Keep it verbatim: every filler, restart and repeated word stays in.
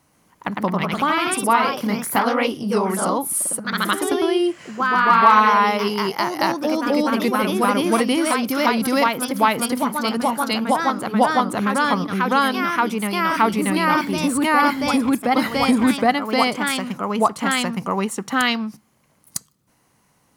And for my clients, why it can accelerate your results massively, why, uh, uh, all, all the good things about it, what it is, how you do it, how you do it, why it's different, why it's different from other testing, what ones what ones are most commonly run, how do you know you're not, how do you know you're not being scammed, who would benefit, who would benefit, what tests I think are a waste of time,